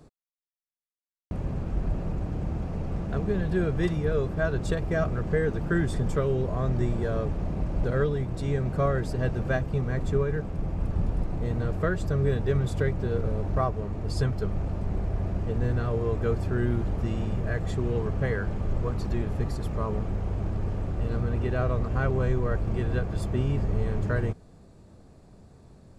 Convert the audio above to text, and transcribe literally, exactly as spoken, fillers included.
I'm going to do a video of how to check out and repair the cruise control on the uh, the early G M cars that had the vacuum actuator. And uh, first I'm going to demonstrate the uh, problem, the symptom, and then I will go through the actual repair, what to do to fix this problem. And I'm going to get out on the highway where I can get it up to speed and try to